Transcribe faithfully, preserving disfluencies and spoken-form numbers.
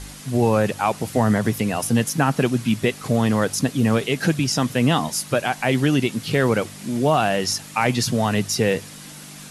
would outperform everything else. And it's not that it would be Bitcoin or it's not, you know, it, it could be something else, but I, I really didn't care what it was. I just wanted to